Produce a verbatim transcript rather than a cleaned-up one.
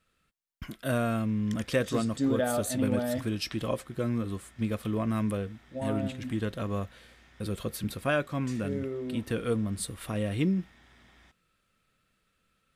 Ähm, erklärt Ron noch kurz, dass sie anyway. beim letzten Quidditch-Spiel draufgegangen sind, also mega verloren haben, weil One, Harry nicht gespielt hat, aber er soll trotzdem zur Feier kommen. Two, Dann geht er irgendwann zur Feier hin.